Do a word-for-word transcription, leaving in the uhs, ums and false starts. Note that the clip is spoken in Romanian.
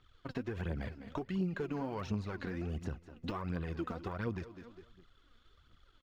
Foarte devreme. Copiii încă nu au ajuns la grădiniță. Doamnele educatoare au de...